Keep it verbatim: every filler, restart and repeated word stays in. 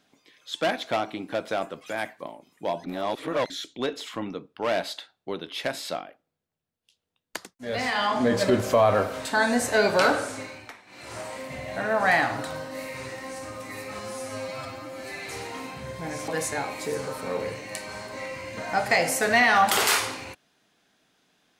Spatchcocking cuts out the backbone, while Alfredo splits from the breast or the chest side. Yes, now, makes good fodder. Turn this over, turn it around. I'm going to pull this out too before we... Okay, so now